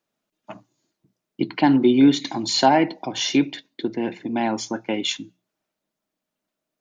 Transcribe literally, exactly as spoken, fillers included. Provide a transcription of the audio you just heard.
It can be used on site or shipped to the female's location.